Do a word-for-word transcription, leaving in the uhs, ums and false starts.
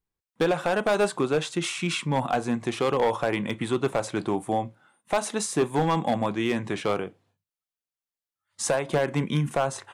بالاخره بعد از گذشت شش ماه از انتشار آخرین اپیزود فصل دوم، فصل سومم آماده انتشاره. سعی کردیم این فصل